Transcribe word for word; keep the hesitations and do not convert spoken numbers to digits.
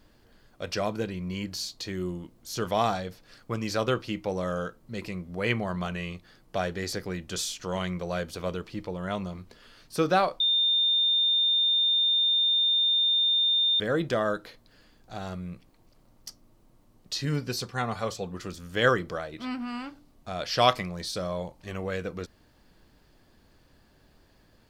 a job that he needs to survive when these other people are making way more money by basically destroying the lives of other people around them. So that very dark, um, to the Soprano household, which was very bright, mm-hmm. uh, shockingly so, in a way that was